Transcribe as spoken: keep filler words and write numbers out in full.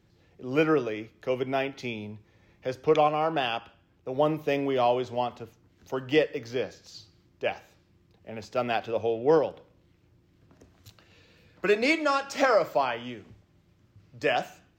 Literally, COVID nineteen has put on our map the one thing we always want to forget exists, death. And it's done that to the whole world. But it need not terrify you, death.